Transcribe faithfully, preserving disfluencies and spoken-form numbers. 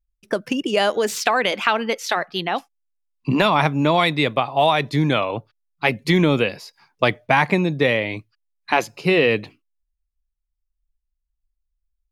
Wikipedia was started. How did it start? Do you know? No, I have no idea. But all I do know, I do know this. Like back in the day, as a kid,